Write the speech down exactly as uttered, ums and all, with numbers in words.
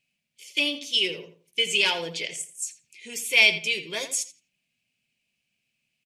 Thank you, physiologists, who said, dude, let's